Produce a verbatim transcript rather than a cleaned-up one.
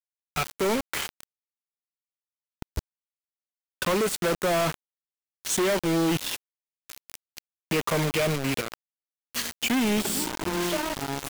Achtung! Tolles Wetter, sehr ruhig. Wir kommen gern wieder. Tschüss!